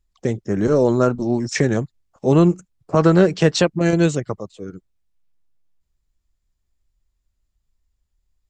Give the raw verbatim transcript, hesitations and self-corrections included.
denk geliyor. Onlar bu üşeniyorum. Onun tadını ketçap mayonezle kapatıyorum.